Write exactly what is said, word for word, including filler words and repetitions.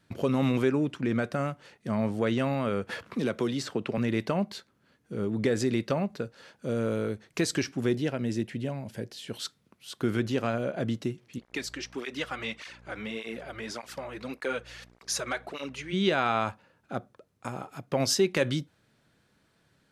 En prenant mon vélo tous les matins et en voyant euh, la police retourner les tentes euh, ou gazer les tentes, euh, qu'est-ce que je pouvais dire à mes étudiants en fait sur ce, ce que veut dire euh, habiter? Puis qu'est-ce que je pouvais dire à mes, à mes, à mes enfants? Et donc euh, ça m'a conduit à, à, à, à penser qu'habiter